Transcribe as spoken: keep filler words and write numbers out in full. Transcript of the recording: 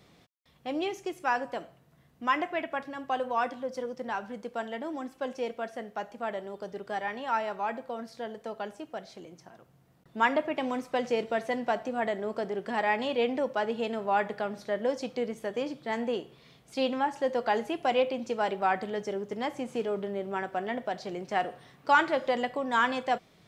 M news కి స్వాగతం. మండపేట పట్టణం పలు వార్డుల్లో జరుగుతున్న అభివృద్ధి పనులను మున్సిపల్ చైర్పర్సన్ పత్తివాడ నూక దుర్గారాణి ఆయా వార్డు కౌన్సిలర్లతో కలిసి పరిశీలించారు. మండపేట మున్సిపల్ చైర్పర్సన్ పత్తివాడ నూక దుర్గారాణి రెండు పదిహేను వార్డు కౌన్సిలర్లు చిట్టూరి సతీష్, గ్రంథి శ్రీనివాసులతో కలిసి పర్యటించి వారి వార్డుల్లో జరుగుతున్న సీసీ రోడ్డు నిర్మాణ పనులను పరిశీలించారు. కాంట్రాక్టర్లకు నాణ్యత